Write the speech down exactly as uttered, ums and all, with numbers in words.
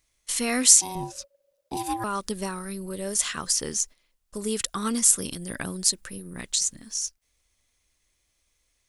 Pharisees, even while devouring widows' houses, believed honestly in their own supreme righteousness.